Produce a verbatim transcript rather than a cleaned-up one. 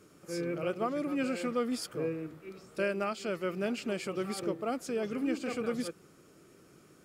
Ale dbamy również o środowisko. Te nasze wewnętrzne środowisko pracy, jak również to środowisko